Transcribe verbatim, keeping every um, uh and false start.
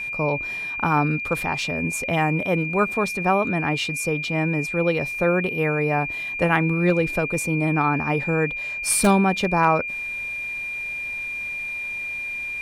Um, professions. And, and workforce development, I should say, Jim, is really a third area that I'm really focusing in on. I heard so much about